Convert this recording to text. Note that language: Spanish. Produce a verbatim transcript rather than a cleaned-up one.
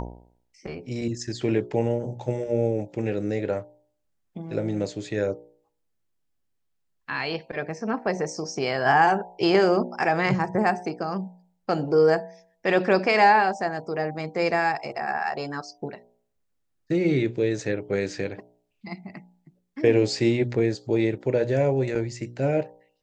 Sí. y se suele pono- como poner negra de la misma Mm. sociedad. Ay, espero que eso no fuese suciedad. Ew, ahora me dejaste así con, con duda. Pero creo que era, o sea, naturalmente era, era arena oscura. Sí, puede ser, puede ser. Pero sí, pues voy a ir por allá, voy a visitar.